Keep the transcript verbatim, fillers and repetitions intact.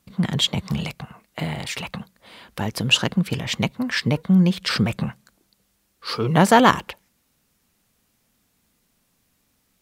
an Schnecken lecken, äh, schlecken. Weil zum Schrecken vieler Schnecken Schnecken nicht schmecken. Schöner Salat.